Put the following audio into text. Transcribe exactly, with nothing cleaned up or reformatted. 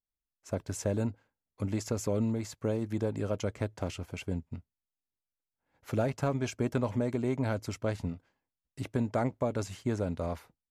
sagte Selen und ließ das Sonnenmilchspray wieder in ihrer Jacketttasche verschwinden. »Vielleicht haben wir später noch mehr Gelegenheit zu sprechen. Ich bin dankbar, dass ich hier sein darf.«